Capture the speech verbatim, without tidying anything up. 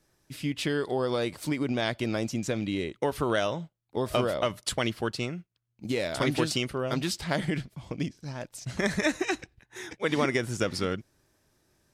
Future or like Fleetwood Mac in nineteen seventy-eight. Or Pharrell. Or Pharrell. Of, of twenty fourteen? Yeah. twenty fourteen I'm just, Pharrell? I'm just tired of all these hats. When do you want to get this episode?